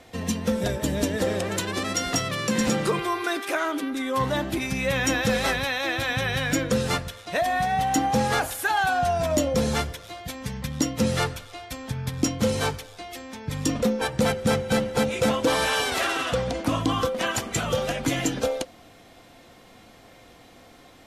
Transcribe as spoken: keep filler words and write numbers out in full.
Como me cambio de piel. Eso. Y cómo cambia, cómo cambio de piel.